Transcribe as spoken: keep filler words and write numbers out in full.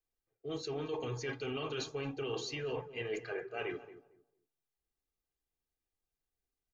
Un segundo concierto en Londres fue introducido en el calendario.